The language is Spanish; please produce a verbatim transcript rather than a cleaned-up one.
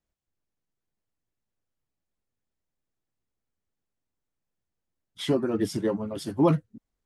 Yo creo que sería un buen consejo. Bueno,